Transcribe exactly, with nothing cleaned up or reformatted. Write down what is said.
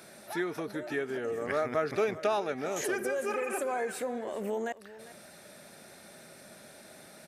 Si u thot këtë tjetër, vazhdojnë tallën, ëh. Shumë vullnet.